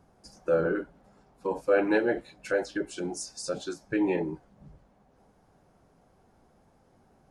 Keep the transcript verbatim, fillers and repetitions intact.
though, for phonemic transcriptions such as pinyin.